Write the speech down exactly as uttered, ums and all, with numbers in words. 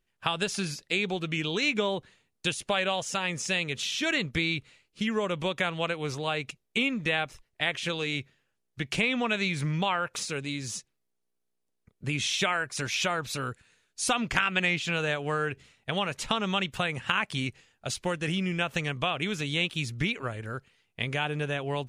how this is able to be legal despite all signs saying it shouldn't be. He wrote a book on what it was like in depth, actually became one of these marks or these these sharks or sharps or some combination of that word, and won a ton of money playing hockey, a sport that he knew nothing about. He was a Yankees beat writer and got into that world